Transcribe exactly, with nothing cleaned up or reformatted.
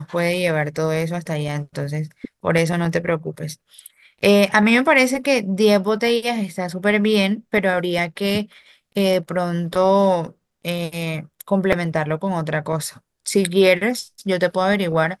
puede llevar todo eso hasta allá, entonces por eso no te preocupes. Eh, a mí me parece que diez botellas está súper bien, pero habría que eh, pronto eh, complementarlo con otra cosa. Si quieres, yo te puedo averiguar